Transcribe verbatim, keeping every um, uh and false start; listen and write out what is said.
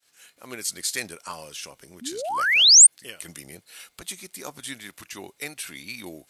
I mean, it's an extended hours shopping, which is lekker, yeah. convenient. But you get the opportunity to put your entry, your